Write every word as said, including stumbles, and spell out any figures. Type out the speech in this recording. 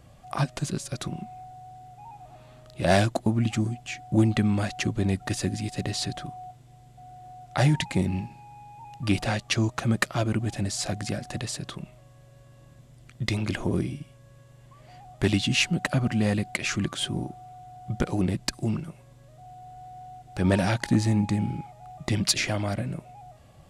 አልተጸጸቱም። ያዕቆብ ልጆች ወንድማቸው በነገሰ ጊዜ ተደሰቱ። አይሁድ ግን ጌታቸው ከመቃብር በተነሳ ጊዜ አልተደሰቱም። ድንግል ሆይ በልጅሽ መቃብር ላይ ያለቀሽው ልቅሶ በእውነት ጥዑም ነው፣ በመላእክት ዘንድም ድምጽሽ ያማረ ነው።